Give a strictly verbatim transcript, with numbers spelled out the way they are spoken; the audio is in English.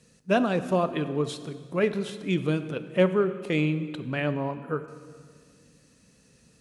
Then I thought it was the greatest event that ever came to man on earth.